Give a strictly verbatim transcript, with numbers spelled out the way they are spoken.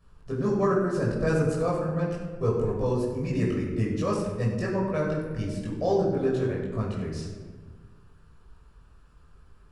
The new workers' and peasants' government will propose immediately a just and democratic peace to all the belligerent countries.